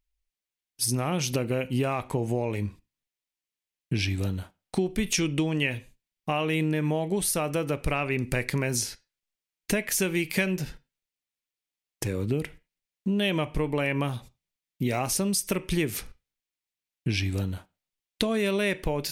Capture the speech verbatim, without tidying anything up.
Znaš da ga jako volim. Živana. Kupit ću dunje, ali ne mogu sada da pravim pekmez. Tek za vikend. Teodor. Nema problema. Ja sam strpljiv. Živana. To je lepo od